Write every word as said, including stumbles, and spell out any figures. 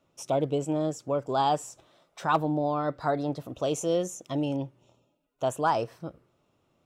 start a business, work less, travel more, party in different places. I mean, that's life.